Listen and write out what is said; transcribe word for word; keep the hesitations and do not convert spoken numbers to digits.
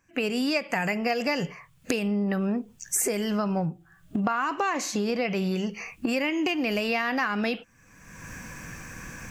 பெரிய தடங்கல்கள் பெண்ணும் செல்வமும். பாபா ஷீரடியில் இரண்டு நிலையான அமைப்பு